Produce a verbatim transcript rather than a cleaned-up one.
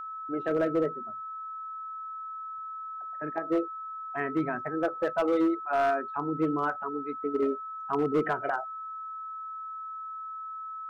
তুমি সেগুলো গিয়ে দেখতে পারো। সেখানকার যে দীঘা, সেখানকার স্পেশাল ওই সামুদ্রিক মাছ, সামুদ্রিক চিংড়ি, সামুদ্রিক কাঁকড়া,